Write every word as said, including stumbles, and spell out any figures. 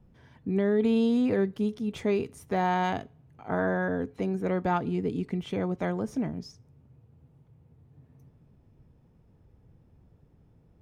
nerdy or geeky traits that are things that are about you that you can share with our listeners?